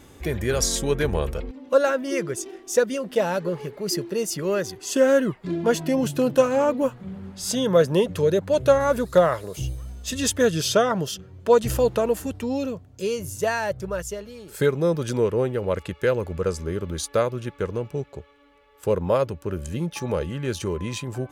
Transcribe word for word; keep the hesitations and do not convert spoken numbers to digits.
atender a sua demanda. Olá, amigos! Sabiam que a água é um recurso precioso? Sério? Mas temos tanta água? Sim, mas nem toda é potável, Carlos. Se desperdiçarmos, pode faltar no futuro. Exato, Marcelinho. Fernando de Noronha é um arquipélago brasileiro do estado de Pernambuco, formado por vinte e uma ilhas de origem vulcânica.